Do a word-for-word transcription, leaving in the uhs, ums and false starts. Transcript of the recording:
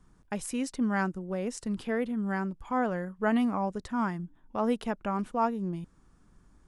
I seized him round the waist and carried him round the parlour, running all the time, while he kept on flogging me.